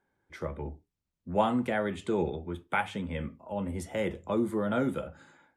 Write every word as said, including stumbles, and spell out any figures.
trouble. One garage door was bashing him on his head over and over.